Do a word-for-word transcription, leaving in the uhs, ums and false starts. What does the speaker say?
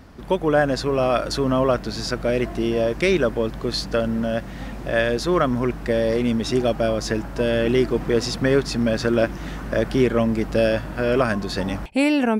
Kogu lääne suuna ulatuses, aga eriti Keila poolt, kust on suurem hulk inimesi igapäevaselt liigub ja siis me jõudsime selle kiirrongide lahenduseni. Elron